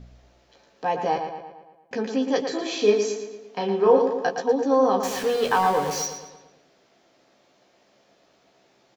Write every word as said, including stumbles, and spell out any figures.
By then, completed two shifts and rode a total of three hours.